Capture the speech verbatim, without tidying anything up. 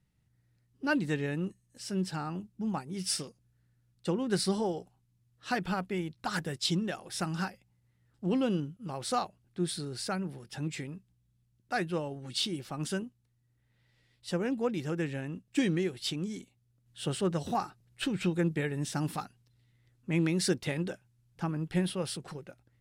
那里的人深藏不满一尺，走路的时候害怕被大的禽鸟伤害，无论老少都是三五成群，带着武器防身。小人国里头的人最没有情义，所说的话处处跟别人相反，明明是甜的，他们偏说是苦的；